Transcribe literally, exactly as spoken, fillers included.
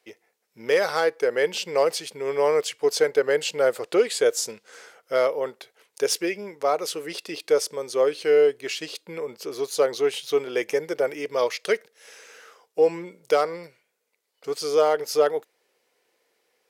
die Mehrheit der Menschen, neunzig, neunundneunzig Prozent der Menschen einfach durchsetzen. Und deswegen war das so wichtig, dass man solche Geschichten und sozusagen solch, so eine Legende dann eben auch strickt, um dann sozusagen zu sagen, okay,